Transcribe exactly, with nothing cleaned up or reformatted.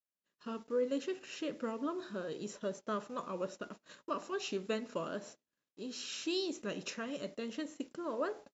her relationship problem her is her stuff not our stuff what for she vent for us is she is like trying attention seeker or what